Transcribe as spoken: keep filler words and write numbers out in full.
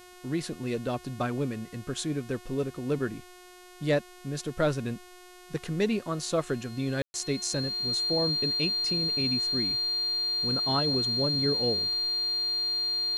recently adopted by women in pursuit of their political liberty. Yet, Mister President, the Committee on Suffrage of the United States Senate was formed in eighteen eighty-three, when I was one year old.